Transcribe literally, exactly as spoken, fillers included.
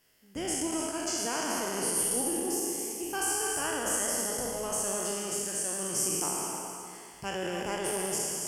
desburocratizar os serviços públicos e facilitar o acesso da população à administração municipal. Para orientar os